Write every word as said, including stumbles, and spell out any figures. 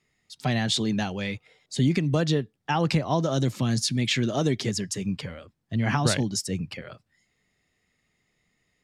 financially in that way. So you can budget, allocate all the other funds to make sure the other kids are taken care of and your household right. is taken care of.